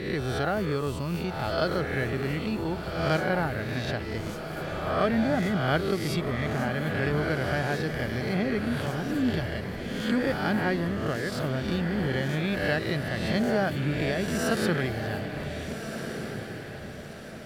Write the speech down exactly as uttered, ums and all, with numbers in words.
वज़रा eurozone की ताकत और क्रेडिबिलिटी को बरकरार रखना चाहते हैं। और इंडिया में मर्द तो किसी कोने किनारे में खड़े होकर रफ़ा हाजत कर लेते हैं, लेकिन ख़वातीन नहीं चाहते, क्योंकि अनहाइजीनिक टॉयलेट्स ख़वातीन में यूरिनरी ट्रैक्ट इन्फेक्शन या यू टी आई की सबसे बड़ी वजह है।